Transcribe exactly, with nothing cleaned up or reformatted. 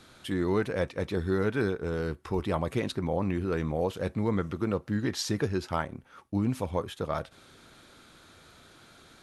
I øvrigt, at, at jeg hørte øh, på de amerikanske morgennyheder i morges, at nu er man begyndt at bygge et sikkerhedshegn uden for Højesteret.